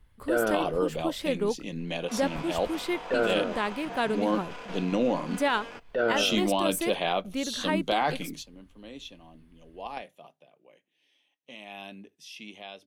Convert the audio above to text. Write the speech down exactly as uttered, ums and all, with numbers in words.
ক্ষুধা ফুসফুসের রোগ যা ফুসফুসের তীব্র দাগের কারণে হয়, যা অ্যাসবেস্টসের দীর্ঘায়িত